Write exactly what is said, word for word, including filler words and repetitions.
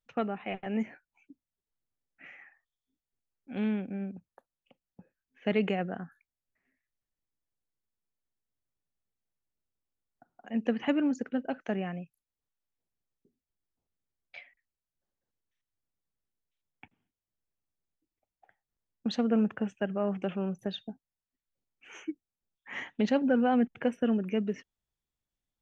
اتفضح يعني. امم فرجع بقى. انت بتحب الموتوسيكلات اكتر يعني؟ مش هفضل متكسر بقى وافضل في المستشفى. مش هفضل بقى متكسر ومتجبس